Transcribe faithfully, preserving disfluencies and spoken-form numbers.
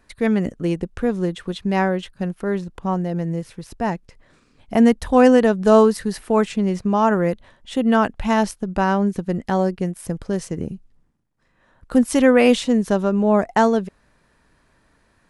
indiscriminately the privilege which marriage confers upon them in this respect, and the toilet of those whose fortune is moderate should not pass the bounds of an elegant simplicity. Considerations of a more elevated